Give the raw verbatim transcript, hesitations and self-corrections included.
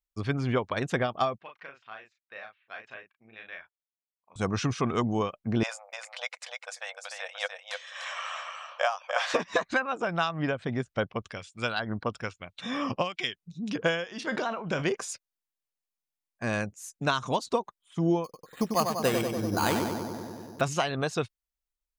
So finden Sie mich auch bei Instagram, aber Podcast heißt der Freizeitmillionär. Sie haben bestimmt schon irgendwo gelesen, lesen, klick, klick, deswegen ist er hier. hier. Ja, ja. Wenn man seinen Namen wieder vergisst bei Podcasten, seinen eigenen Podcast-Namen. Okay, äh, ich bin gerade unterwegs äh, nach Rostock zur Super Day Live. Das ist eine Messe